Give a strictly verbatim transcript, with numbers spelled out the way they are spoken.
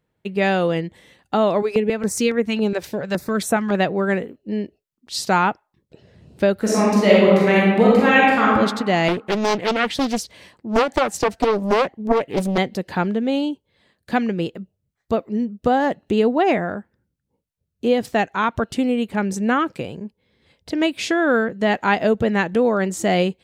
to go and, oh, are we going to be able to see everything in the fir- the first summer that we're going to n- stop, focus on today? What can I what can I accomplish today? And then and actually just let that stuff go. What what is meant to come to me, come to me. But but be aware if that opportunity comes knocking to make sure that I open that door and say,